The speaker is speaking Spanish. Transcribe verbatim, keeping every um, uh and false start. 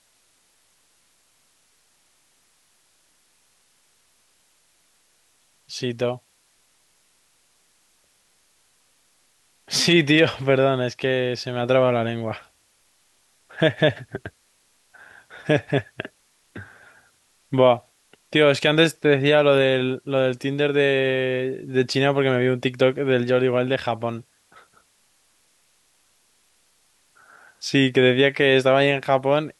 Sito. Sí, tío, perdón, es que se me ha trabado la lengua. Buah. Tío, es que antes te decía lo del, lo del Tinder de, de China porque me vi un TikTok del Jordi Wild de Japón. Sí, que decía que estaba ahí en Japón